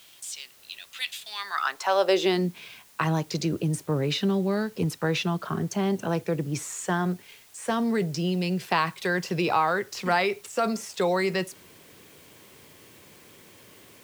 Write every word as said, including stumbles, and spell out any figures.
you know, print form or on television. I like to do inspirational work, inspirational content. I like there to be some, some redeeming factor to the art, right? Some story that's